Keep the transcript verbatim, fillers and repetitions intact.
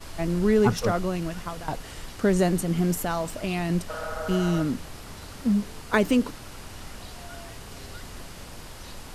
and really Absolutely. struggling with how that presents in himself. And um, I think